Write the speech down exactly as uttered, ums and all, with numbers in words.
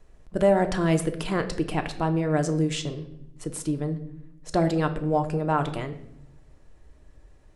But there are ties that can't be kept by mere resolution, said Stephen, starting up and walking about again.